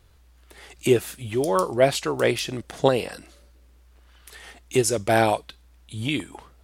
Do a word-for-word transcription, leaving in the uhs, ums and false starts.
If your restoration plan is about you,